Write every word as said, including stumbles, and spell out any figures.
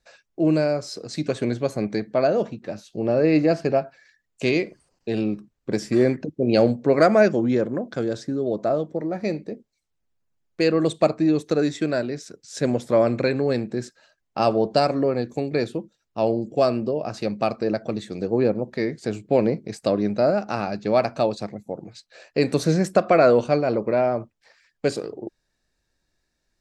unas situaciones bastante paradójicas. Una de ellas era que el presidente tenía un programa de gobierno que había sido votado por la gente, pero los partidos tradicionales se mostraban renuentes a votarlo en el Congreso, aun cuando hacían parte de la coalición de gobierno que se supone está orientada a llevar a cabo esas reformas. Entonces esta paradoja la logra, pues